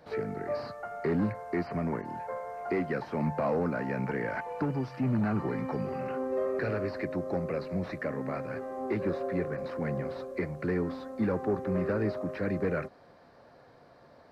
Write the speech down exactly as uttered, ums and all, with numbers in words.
Sí, Andrés. Él es Manuel. Ellas son Paola y Andrea. Todos tienen algo en común. Cada vez que tú compras música robada, ellos pierden sueños, empleos y la oportunidad de escuchar y ver arte.